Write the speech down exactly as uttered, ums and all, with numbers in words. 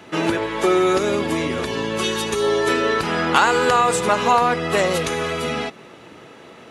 Whippoorwill, I lost my heart there.